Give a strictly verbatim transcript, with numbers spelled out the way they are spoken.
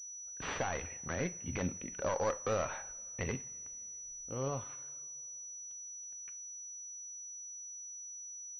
side, right? You can, or, or uh, right? Oh.